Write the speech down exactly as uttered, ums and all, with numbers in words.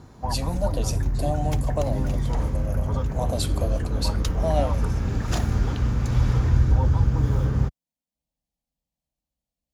自分だったら絶対思い浮かばないなと思いながらお話伺ってましたけど、はい。